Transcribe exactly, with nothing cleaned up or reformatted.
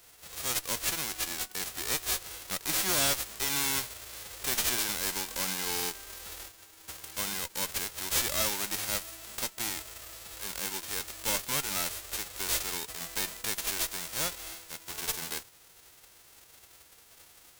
first option, which is F B X. Now if you have any textures enabled on your on your object, you'll see I already have copy enabled here at the path mode, and I've clicked this little embed textures thing here that will just embed